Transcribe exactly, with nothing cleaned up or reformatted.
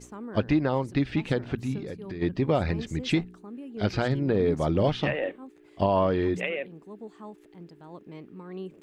Og det navn, det fik han, fordi at, øh, det var hans métier. Altså han øh, var losser. Ja, ja. Og, øh, ja, ja.